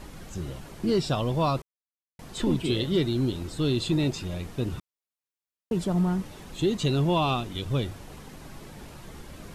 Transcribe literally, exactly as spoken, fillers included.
是的，越小的话，触觉越灵敏，所以训练起来更好。会教吗？学前的话也会。